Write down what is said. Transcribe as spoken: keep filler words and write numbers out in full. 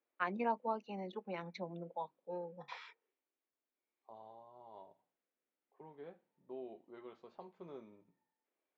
아니라고 하기에는 쪼끔 양심 없는 것 같고. 아. 그러게. 너 왜 그랬어? 샴푸는